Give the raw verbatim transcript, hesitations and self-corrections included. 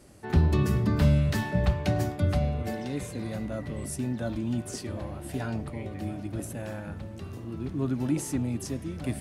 È andato sin dall'inizio a fianco di, di queste lodevolissime iniziative che